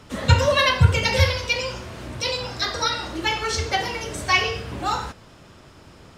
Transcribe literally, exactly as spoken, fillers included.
Pagkahuman na po, kaya daghan namin kaning, kaning atuang divine worship, daghan namin style, no?